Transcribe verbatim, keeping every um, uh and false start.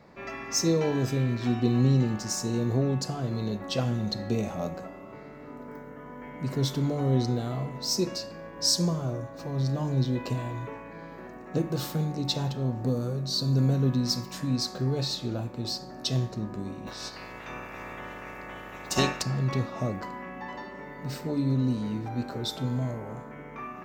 Say all the things you've been meaning to say and hold time in a giant bear hug. Because tomorrow is now. Sit, smile for as long as you can. Let the friendly chatter of birds and the melodies of trees caress you like a gentle breeze. Take time to hug before you leave, because tomorrow